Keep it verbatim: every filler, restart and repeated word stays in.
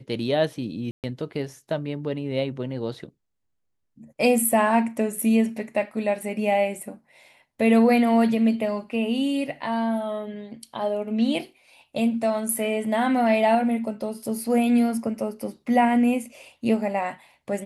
cafeterías y, y siento que es también buena idea y buen negocio. Exacto, sí, espectacular sería eso. Pero bueno, oye, me tengo que ir a, mm, a dormir. Entonces, nada, me voy a ir a dormir con todos estos sueños, con todos estos planes y ojalá pues